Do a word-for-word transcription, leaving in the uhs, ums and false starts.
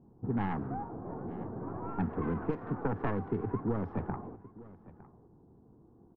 demand, and to reject its authority if it were set up.